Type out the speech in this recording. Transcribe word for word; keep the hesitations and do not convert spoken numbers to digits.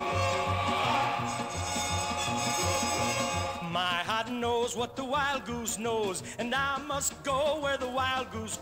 My heart knows what the wild goose knows, and I must go where the wild goose